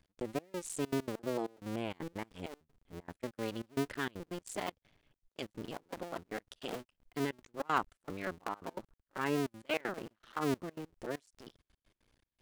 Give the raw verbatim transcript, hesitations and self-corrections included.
The very same little old man met him, and after greeting him kindly, said, "Give me a little of your cake and a drop from your bottle, for I am very hungry and thirsty."